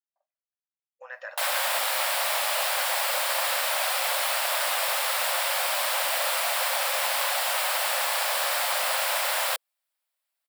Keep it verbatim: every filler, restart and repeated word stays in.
Una tardor.